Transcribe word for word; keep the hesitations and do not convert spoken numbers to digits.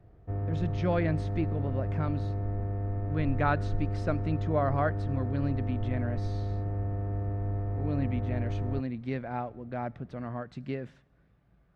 There's a joy unspeakable that comes when God speaks something to our hearts and we're willing to be generous. We're willing to be generous. We're willing to give out what God puts on our heart to give.